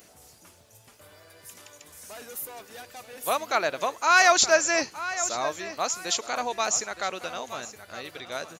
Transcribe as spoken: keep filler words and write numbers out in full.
Mas eu só vi a cabeça. Vamos, galera, vamos. Ai, a ult da Z. Salve. Nossa, não deixa o cara roubar assim na caruda não, mano. Aí, obrigado.